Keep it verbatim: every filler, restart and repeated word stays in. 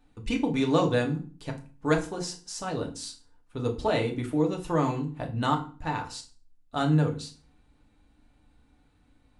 The people below them kept breathless silence, for the play before the throne had not passed unnoticed.